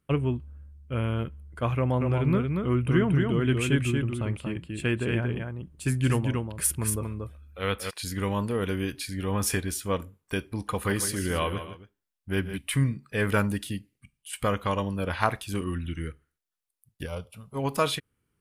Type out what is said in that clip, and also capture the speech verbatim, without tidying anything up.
Marvel e, kahramanlarını öldürüyor muydu? Öyle bir şey, bir şey duydum sanki. sanki. Şeyde, Şeyde yani, yani çizgi, çizgi roman, roman kısmında. kısmında. Evet, evet, çizgi romanda öyle bir çizgi roman serisi var. Deadpool kafayı, kafayı sıyırıyor abi. abi. Ve bütün evrendeki süper kahramanları herkese öldürüyor. Ya o tarz şey